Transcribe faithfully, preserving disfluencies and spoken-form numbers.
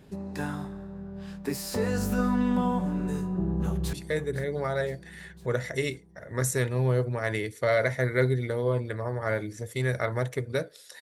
مش قادر هيغمى عليا، وراح ايه مثلا ان هو يغمى عليه، فراح الراجل اللي هو اللي معاهم على السفينة على المركب ده